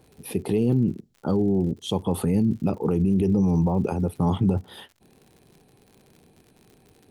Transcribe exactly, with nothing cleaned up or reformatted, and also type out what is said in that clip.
فكريا او ثقافيا لا قريبين جدا من بعض، اهدافنا واحده.